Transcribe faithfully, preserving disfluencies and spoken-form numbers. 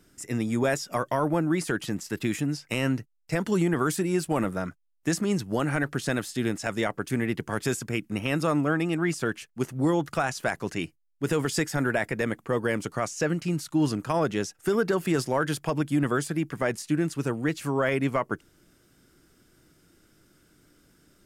in the U S are R one research institutions, and Temple University is one of them. This means one hundred percent of students have the opportunity to participate in hands-on learning and research with world-class faculty. With over six hundred academic programs across seventeen schools and colleges, Philadelphia's largest public university provides students with a rich variety of opportunities.